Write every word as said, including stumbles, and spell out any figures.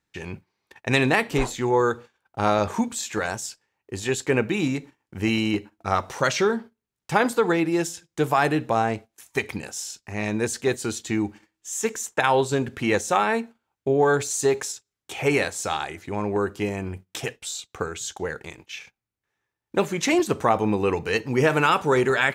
And then in that case, your uh, hoop stress is just going to be the uh, pressure times the radius divided by thickness. And this gets us to six thousand P S I or six K S I if you want to work in kips per square inch. Now, if we change the problem a little bit and we have an operator actually